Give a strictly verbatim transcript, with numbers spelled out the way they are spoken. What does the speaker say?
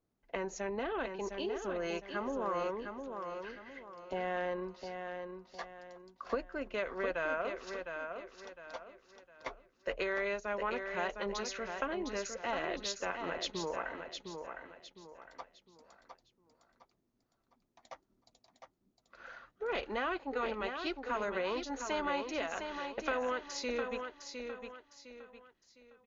And so now I can so easily I can come, easily along come along and and, and quickly get rid of, get rid of, get rid of the areas I want to cut and just refine this edge that much more, much more, much more, much more. All right, now I can go into my cube color range and same idea. If I want to be